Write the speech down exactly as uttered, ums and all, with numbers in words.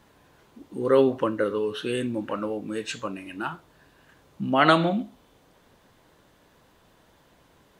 உறவு பண்ணுறதோ சுயன்பம் பண்ணவோ முயற்சி பண்ணிங்கன்னா மனமும்